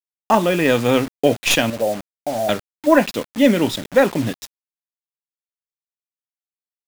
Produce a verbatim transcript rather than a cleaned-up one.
alla elever och känner dem är vår rektor, Jamie Rosengren. Välkommen hit.